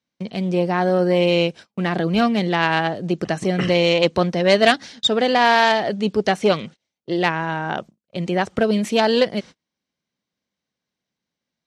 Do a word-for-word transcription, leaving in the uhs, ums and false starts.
en llegado de una reunión en la Diputación de Pontevedra sobre la Diputación, la entidad provincial